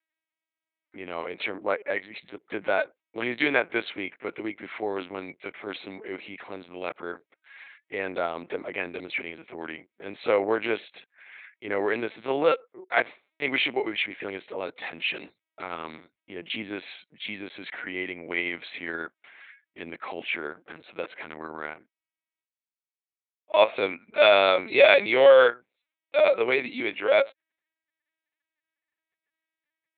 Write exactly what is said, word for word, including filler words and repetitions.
You know, in terms like he did that. Well, he's doing that this week, but the week before was when the person he cleansed the leper, and um, again demonstrating his authority. And so we're just, you know, we're in this. It's a little. I think we should. What we should be feeling is a lot of tension. Um, you know, Jesus. Jesus is creating waves here in the culture, and so that's kind of where we're at. Awesome. Um, yeah, and your uh, the way that you address